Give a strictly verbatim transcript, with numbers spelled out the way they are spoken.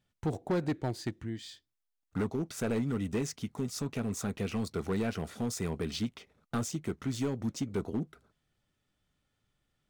Pourquoi dépenser plus? Le groupe Salahin Holidays qui compte cent quarante-cinq agences de voyage en France et en Belgique, ainsi que plusieurs boutiques de groupe,